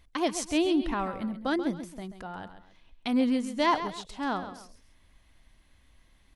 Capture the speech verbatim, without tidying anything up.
I have staying power in abundance, thank God, and it is that which tells.